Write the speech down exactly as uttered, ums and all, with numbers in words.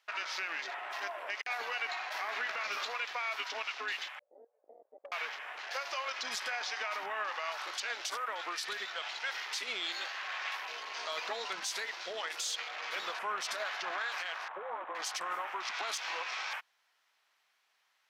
this series. They got to win it. Our rebound is twenty-five to twenty-three. That's the only two stats you got to worry about. The ten turnovers leading to fifteen uh, Golden State points in the first half. Durant had four of those turnovers. Westbrook